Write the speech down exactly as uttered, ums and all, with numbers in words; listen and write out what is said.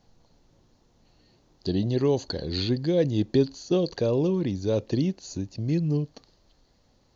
тренировка сжигание пятьсот калорий за тридцать минут